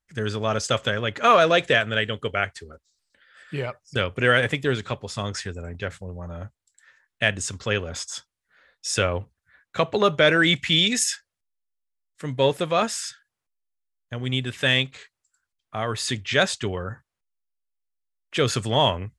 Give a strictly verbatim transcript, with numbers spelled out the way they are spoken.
there's a lot of stuff that I like, oh, I like that. And then I don't go back to it. Yeah. So, but there, I think there's a couple songs here that I definitely want to add to some playlists. So a couple of better E Ps from both of us. And we need to thank our suggestor, Joseph Long,